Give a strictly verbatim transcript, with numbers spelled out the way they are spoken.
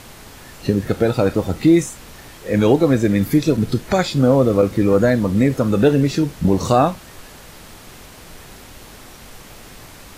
שמתקפל לך לתוך הכיס. הם הראו גם איזה מין פיצ'ר מטופש מאוד, אבל כאילו עדיין מגניב. אתה מדבר עם מישהו מולך,